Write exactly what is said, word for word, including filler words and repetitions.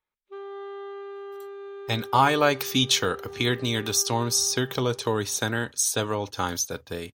An eye-like feature appeared near the storm's circulatory center several times that day.